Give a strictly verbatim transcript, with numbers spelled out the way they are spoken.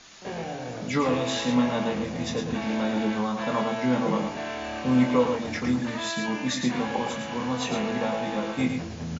Giovanissima nata il ventisette gennaio del novantanove a Genova, un diploma di liceo linguistico iscritto a un corso di formazione di grafica I